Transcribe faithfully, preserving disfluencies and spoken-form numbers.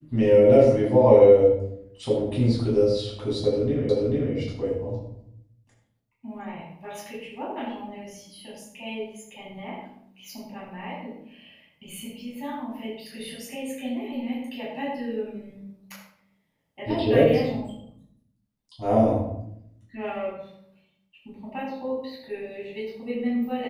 Mais euh, là, je voulais voir euh, sur Booking ce que, ce que ça donnait, mais, ça donnait, mais je trouvais pas. Ouais, parce que tu vois, moi j'en ai aussi sur Skyscanner qui sont pas mal. Mais c'est bizarre en fait, puisque sur Skyscanner, ils mettent qu'il n'y a pas de, il y a De pas de direct? bagages en tout. Ah, Euh, je comprends pas trop, puisque je vais trouver le même vol